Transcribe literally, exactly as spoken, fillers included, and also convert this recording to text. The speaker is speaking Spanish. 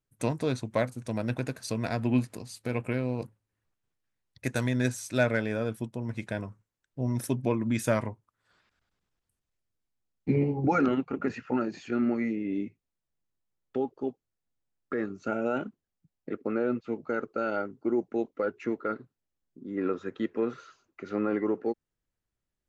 tonto de su parte, tomando en cuenta que son adultos, pero creo que también es la realidad del fútbol mexicano, un fútbol bizarro. Mm, Bueno, creo que sí fue una decisión muy poco pensada el poner en su carta Grupo Pachuca y los equipos que son el grupo.